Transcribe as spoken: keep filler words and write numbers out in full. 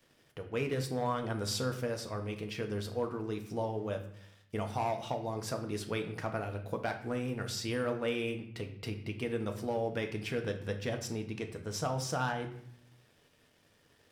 to wait as long on the surface, or making sure there's orderly flow with, you know, how, how long somebody is waiting coming out of Quebec lane or Sierra lane to, to, to get in the flow, making sure that the jets need to get to the south side.